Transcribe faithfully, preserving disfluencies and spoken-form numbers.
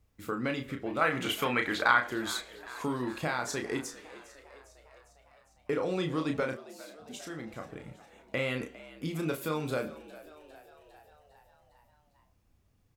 For many people, not even just filmmakers, actors, crew, cast, like it's it only really benefits the streaming company. And even the films that